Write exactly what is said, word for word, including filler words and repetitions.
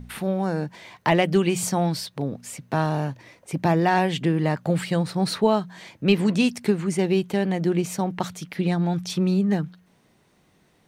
fond, euh, à l'adolescence, bon, c'est pas, c'est pas l'âge de la confiance en soi, mais vous dites que vous avez été un adolescent particulièrement timide.